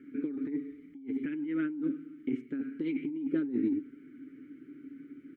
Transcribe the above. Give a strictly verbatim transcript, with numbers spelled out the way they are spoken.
corte y están llevando esta técnica de